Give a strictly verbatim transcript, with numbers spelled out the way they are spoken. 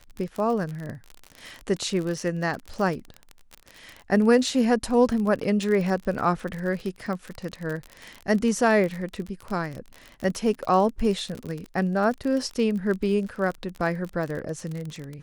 befallen her, that she was in that plight. And when she had told him what injury had been offered her, he comforted her, and desired her to be quiet, and take all patiently, and not to esteem her being corrupted by her brother as an injury.